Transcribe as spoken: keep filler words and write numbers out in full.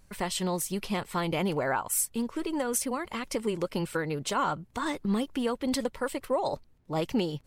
Professionals you can't find anywhere else, including those who aren't actively looking for a new job, but might be open to the perfect role, like me.